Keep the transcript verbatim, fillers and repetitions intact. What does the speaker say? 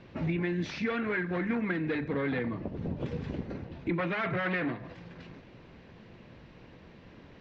dimensiono el volumen del problema. Importaba el problema.